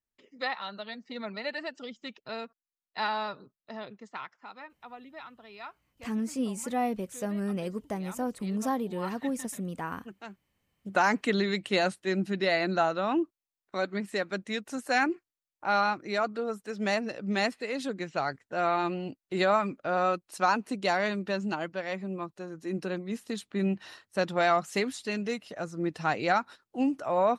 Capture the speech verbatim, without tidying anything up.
bei anderen Firmen, wenn ich das jetzt richtig äh, äh, gesagt habe. Aber liebe Andrea, 당시 이스라엘 백성은 애굽 땅에서 종살이를 하고 있었습니다. Danke, liebe Kerstin, für die Einladung. Freut mich sehr, bei dir zu sein. Uh, ja, du hast das me- meiste eh schon gesagt. Um, ja, uh, zwanzig Jahre im Personalbereich und mache das jetzt interimistisch, bin seit heuer auch selbstständig, also mit H R und auch